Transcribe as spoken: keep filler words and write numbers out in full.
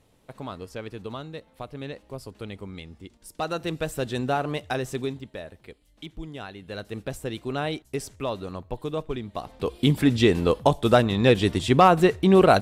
raccomando, se avete domande fatemele qua sotto nei commenti. Spada tempesta gendarme ha le seguenti perk. I pugnali della tempesta di kunai esplodono poco dopo l'impatto, infliggendo otto danni energetici base in un raggio